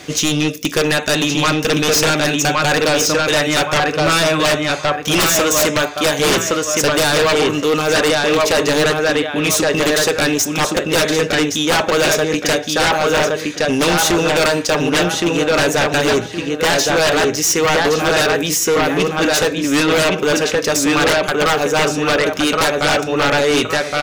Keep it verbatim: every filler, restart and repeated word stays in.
ची नियुक्ती करण्यात आली। मात्र मेश्रामांचा कार्यकाळ संपल्याने आता पुन्हा तीन सदस्य बाकी आहेत। सध्या आयोगाकडून दोन हजार एकोणीसच्या जाहिरातीद्वारे पोलीस उपनिरीक्षक आणि स्थापत्य अभियंत्रिकी या पदासाठीच्या चार हजार नऊशे उमेदवारांच्या मुलांची घेतल्या जात आहेत। त्याशिवाय राज्यसेवा दोन हजार वीस विविध परीक्षांतील वेगवेगळ्या पदासाठीच्या सुमारे अठरा हजार मुलांची येत्या काळात होणार आहे।